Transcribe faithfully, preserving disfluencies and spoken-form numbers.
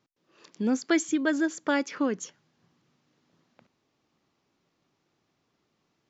Ну спасибо за спать хоть.